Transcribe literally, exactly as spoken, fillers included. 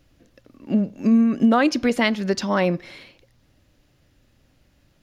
ninety percent of the time,